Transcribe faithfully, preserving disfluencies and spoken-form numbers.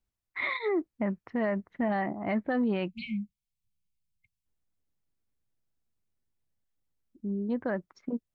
अच्छा अच्छा, ऐसा भी है क्या? ये तो अच्छी